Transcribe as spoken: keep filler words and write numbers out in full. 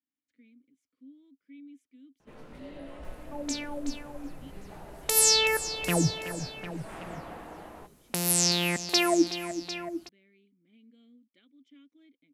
Cream is cool, creamy scoops. Berry, mango, double chocolate, and